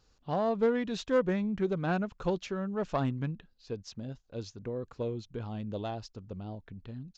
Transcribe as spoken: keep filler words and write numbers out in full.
"How very disturbing to the man of culture and refinement," said Smith, as the door closed behind the last of the malcontents.